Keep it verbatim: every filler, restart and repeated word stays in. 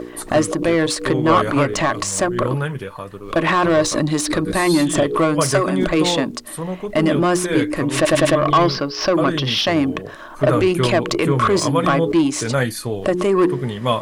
as the bears could not be attacked separately. But Hatteras and his companions had grown so impatient, and it must be confessed they were also so much ashamed of being kept in prison by beasts, that they would